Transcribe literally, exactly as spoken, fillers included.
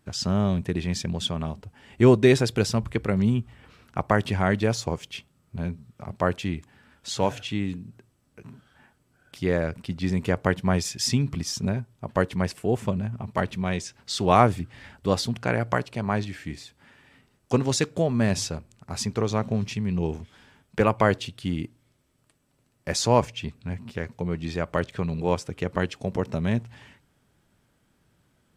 inteligência emocional. Tá? Eu odeio essa expressão porque, para mim, a parte hard é a soft. Né? A parte soft, que, é, que dizem que é a parte mais simples, né? A parte mais fofa, né? A parte mais suave do assunto, cara, é a parte que é mais difícil. Quando você começa a se entrosar com um time novo pela parte que é soft, né? Que é, como eu dizia, a parte que eu não gosto, que é a parte de comportamento,